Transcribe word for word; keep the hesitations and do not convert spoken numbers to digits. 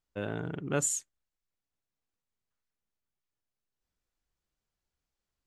آه، بس